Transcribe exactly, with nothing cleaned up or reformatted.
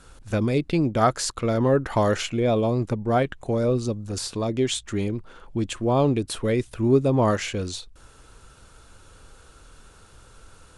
The mating ducks clamored harshly along the bright coils of the sluggish stream which wound its way through the marshes.